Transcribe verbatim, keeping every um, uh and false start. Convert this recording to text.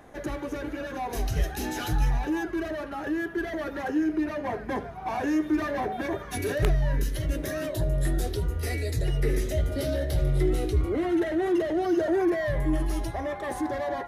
Wuye wuye wuye wuye.